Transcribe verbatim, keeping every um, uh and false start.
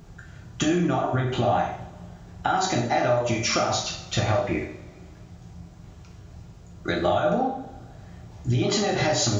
Do not reply. Ask an adult you trust to help you. Reliable? The internet has some